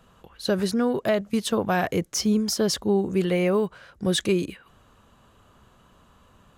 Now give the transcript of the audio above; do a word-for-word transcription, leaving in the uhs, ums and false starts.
Så hvis nu, at vi to var et team, så skulle vi lave måske